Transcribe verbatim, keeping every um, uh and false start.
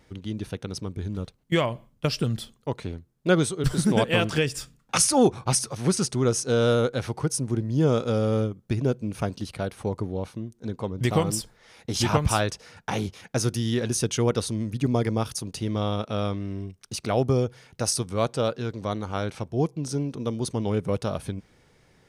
Ein Gendefekt, dann ist man behindert. Ja, das stimmt. Okay. Na gut, ist in Ordnung. Er hat recht. Ach so, hast, wusstest du, dass äh, vor kurzem wurde mir äh, Behindertenfeindlichkeit vorgeworfen in den Kommentaren? Wie kommt's? Ich Wie hab kommt's? halt, ey, also die Alicia Joe hat auch so ein Video mal gemacht zum Thema, ähm, ich glaube, dass so Wörter irgendwann halt verboten sind und dann muss man neue Wörter erfinden.